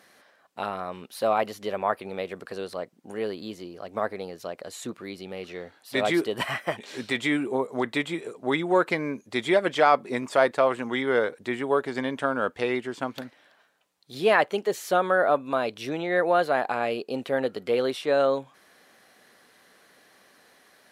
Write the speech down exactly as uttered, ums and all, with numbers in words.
Um, so I just did a marketing major because it was like really easy. Like marketing is like a super easy major. So did I you, just did that. Did you, or did you, were you working, did you have a job inside television? Were you a, did you work as an intern or a page or something? Yeah, I think the summer of my junior year it was, I, I interned at The Daily Show.